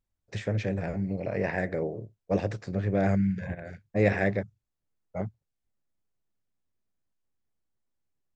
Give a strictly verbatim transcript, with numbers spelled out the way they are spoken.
كنتش فانا شايل هم ولا اي حاجه و... ولا حاطط في دماغي بقى هم آه، اي حاجه. فاهم؟